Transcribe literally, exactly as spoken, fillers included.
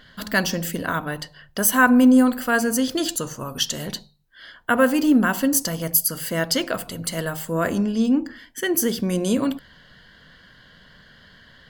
Macht ganz schön viel Arbeit. Das haben Minnie und Quassel sich nicht so vorgestellt. Aber wie die Muffins da jetzt so fertig auf dem Teller vor ihnen liegen, sind sich Minnie und